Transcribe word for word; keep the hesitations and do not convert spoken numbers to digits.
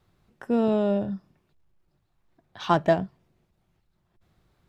个好的。